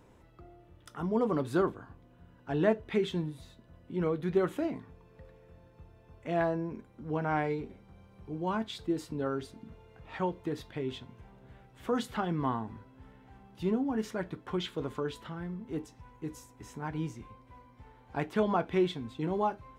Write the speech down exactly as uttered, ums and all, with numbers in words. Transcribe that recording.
I'm more of an observer. I let patients, you know, do their thing. And when I watched this nurse help this patient, first-time mom, do you know what it's like to push for the first time? It's, it's, it's not easy. I tell my patients, you know what?